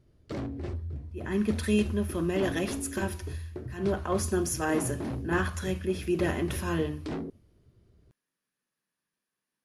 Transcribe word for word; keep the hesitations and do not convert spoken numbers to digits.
Die eingetretene formelle Rechtskraft kann nur ausnahmsweise nachträglich wieder entfallen.